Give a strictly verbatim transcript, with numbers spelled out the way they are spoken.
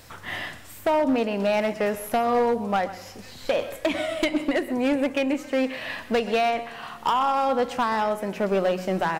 So many managers, so much shit in this music industry, but yet all the trials and tribulations I